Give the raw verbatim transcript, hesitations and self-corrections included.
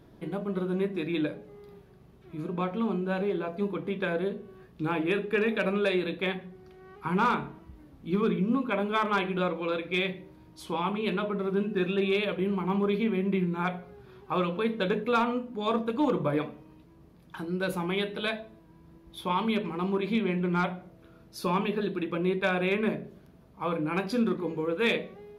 என்ன பண்ணுறதுன்னே தெரியல. இவர் பாட்டிலும் வந்தார், எல்லாத்தையும் கொட்டிட்டாரு. நான் ஏற்கனவே கடனில் இருக்கேன். ஆனால் இவர் இன்னும் கடன்காரன் ஆக்கிடுவார் போல இருக்கே. சுவாமி என்ன பண்ணுறதுன்னு தெரியலையே அப்படின்னு மனமுருகி வேண்டினார். அவரை போய் தடுக்கலான்னு போகிறதுக்கு ஒரு பயம். அந்த சமயத்தில் சுவாமியை மனமுருகி வேண்டினார். சுவாமிகள் இப்படி பண்ணிட்டாரேன்னு அவர் நினச்சின்னு இருக்கும் பொழுதே